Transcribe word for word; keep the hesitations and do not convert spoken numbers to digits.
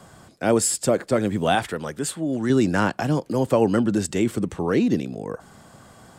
I was talk, talking to people after. I'm like, this will really not. I don't know if I'll remember this day for the parade anymore.